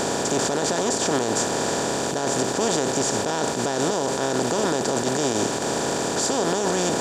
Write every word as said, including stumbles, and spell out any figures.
a financial instrument that the project is backed by law and government of the day. So no real